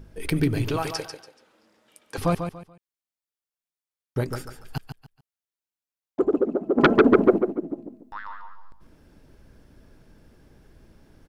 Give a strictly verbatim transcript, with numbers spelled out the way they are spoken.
It can be made lighter. The five strength.